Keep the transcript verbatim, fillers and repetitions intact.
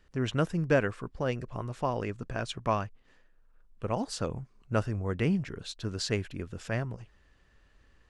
There is nothing better for playing upon the folly of the passer-by, but also nothing more dangerous to the safety of the family.